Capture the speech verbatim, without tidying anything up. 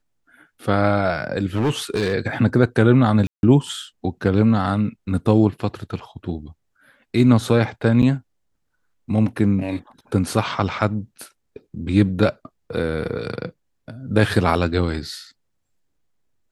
فالفلوس، آه، احنا كده اتكلمنا عن الفلوس واتكلمنا عن نطول فترة الخطوبة. ايه نصايح تانية ممكن حلو. تنصحها لحد بيبدأ آه، داخل على جواز؟